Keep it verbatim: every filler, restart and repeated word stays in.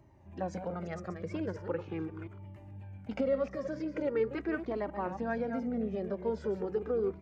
las economías campesinas, por ejemplo. Y queremos que esto se incremente, pero que a la par se vayan disminuyendo consumos de productos